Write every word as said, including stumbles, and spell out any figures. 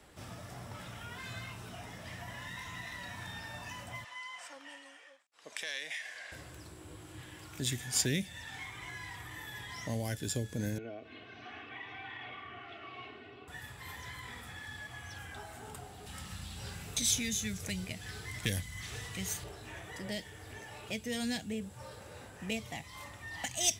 Okay, as you can see, my wife is opening it up. Just use your finger. Yeah. Just so that it will not be bitter. Bait!